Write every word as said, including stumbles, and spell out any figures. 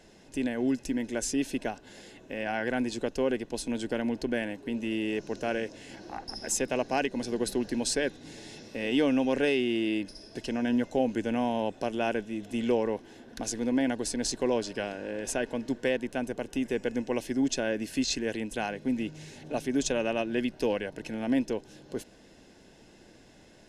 È ultima in classifica, eh, ha grandi giocatori che possono giocare molto bene, quindi portare a set alla pari come è stato questo ultimo set. Eh, io non vorrei, perché non è il mio compito, no, parlare di, di loro, ma secondo me è una questione psicologica. Eh, sai, quando tu perdi tante partite, perdi un po' la fiducia, è difficile rientrare, quindi la fiducia la dà le vittorie, perché nell'allenamento puoi